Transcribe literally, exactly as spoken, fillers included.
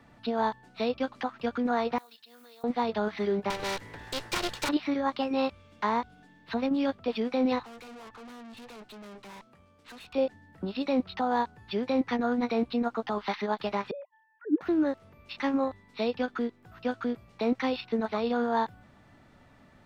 ちは、正極と負極の間をリチウムイオンが移動するんだな。行ったり来たりするわけね。ああ。それによって充電や放電を行う二次電池なんだ。そして、二次電池とは、充電可能な電池のことを指すわけだぜ。ふむ。しかも、正極、負極、電解質の材料は、